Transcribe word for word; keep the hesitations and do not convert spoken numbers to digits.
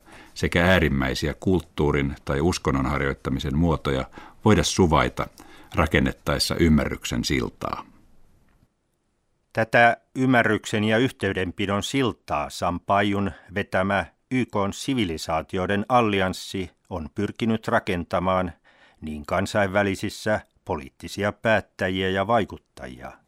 sekä äärimmäisiä kulttuurin tai uskonnon harjoittamisen muotoja voida suvaita rakennettaessa ymmärryksen siltaa. Tätä ymmärryksen ja yhteydenpidon siltaa Sampajun vetämä Y K:n sivilisaatioiden allianssi on pyrkinyt rakentamaan niin kansainvälisissä poliittisia päättäjiä ja vaikuttajia